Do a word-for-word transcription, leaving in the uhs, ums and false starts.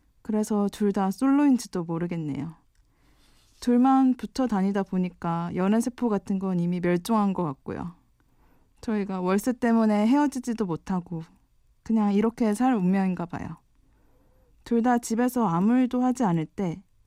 그래서 둘 다 솔로인지도 모르겠네요. 둘만 붙어 다니다 보니까 연애세포 같은 건 이미 멸종한 것 같고요. 저희가 월세 때문에 헤어지지도 못하고 그냥 이렇게 살 운명인가 봐요. 둘 다 집에서 아무 일도 하지 않을 때